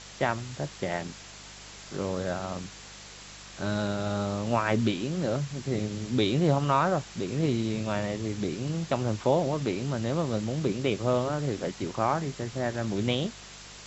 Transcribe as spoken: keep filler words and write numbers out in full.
trăm tháp Chàm, rồi uh, uh, ngoài biển nữa thì biển thì không nói rồi, biển thì ngoài này thì biển trong thành phố không có biển, mà nếu mà mình muốn biển đẹp hơn á, thì phải chịu khó đi xa xa ra Mũi Né.